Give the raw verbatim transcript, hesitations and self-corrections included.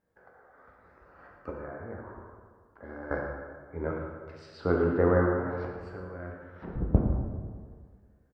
But uh, yeah, uh, you know, this is what we do. So. Uh,